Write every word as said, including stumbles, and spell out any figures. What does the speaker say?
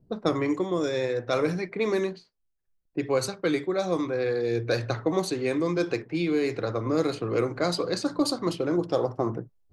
pues, también como de, tal vez de crímenes, tipo esas películas donde te estás como siguiendo a un detective y tratando de resolver un caso. Esas cosas me suelen gustar bastante.